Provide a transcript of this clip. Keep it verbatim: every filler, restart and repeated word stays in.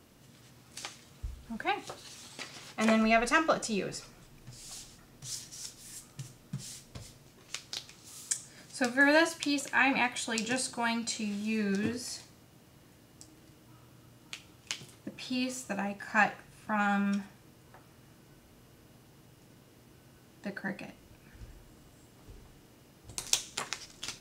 Okay, and then we have a template to use. So for this piece, I'm actually just going to use the piece that I cut from the Cricut.